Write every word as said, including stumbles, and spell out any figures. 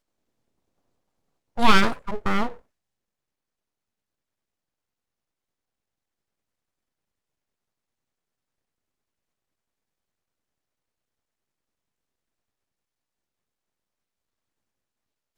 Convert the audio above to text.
Ja, aber